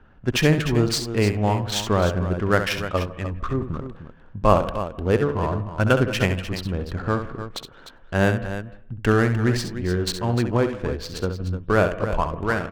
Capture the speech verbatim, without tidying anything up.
The change was a long stride in the direction of improvement, but later on another change was made to Hereford's, and during recent years only white faces have been bred upon the ranch.